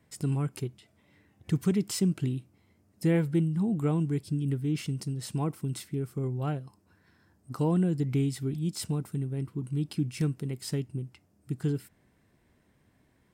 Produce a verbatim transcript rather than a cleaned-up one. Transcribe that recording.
is the market. To put it simply, there have been no groundbreaking innovations in the smartphone sphere for a while. Gone are the days where each smartphone event would make you jump in excitement because of